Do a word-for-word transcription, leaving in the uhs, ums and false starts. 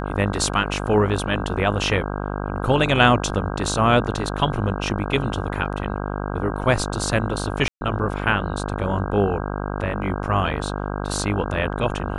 He then dispatched four of his men to the other ship, and calling aloud to them, desired that his compliments should be given to the captain, with a request to send a sufficient number of hands to go on board their new prize, to see what they had got in her.